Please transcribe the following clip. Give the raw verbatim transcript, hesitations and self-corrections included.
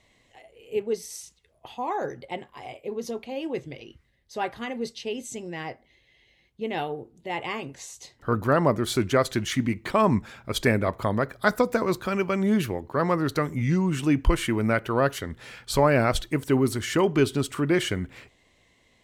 it was hard, and I, it was okay with me. So I kind of was chasing that, you know, that angst. Her grandmother suggested she become a stand-up comic. I thought that was kind of unusual. Grandmothers don't usually push you in that direction. So I asked if there was a show business tradition.